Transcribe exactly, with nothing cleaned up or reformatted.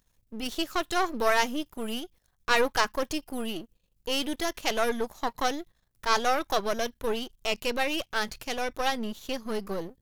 বিশেষতঃ বৰাহী কুৰি আৰু কাকতি কুৰি এই দুটা খেলৰ লোকসকল কালৰ কবলত পৰি একেবাৰেই আঠখেলৰ পৰা নিঃশেষ হৈ গল।